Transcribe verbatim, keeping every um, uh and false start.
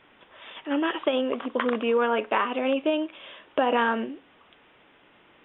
And I'm not saying that people who do are, like, bad or anything, but, um,